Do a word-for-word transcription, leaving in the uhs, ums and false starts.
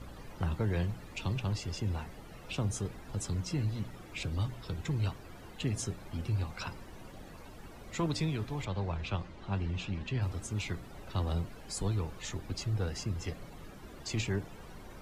哪个人常常写信来，上次他曾建议什么很重要，这次一定要看。说不清有多少的晚上，哈林是以这样的姿势看完所有数不清的信件。其实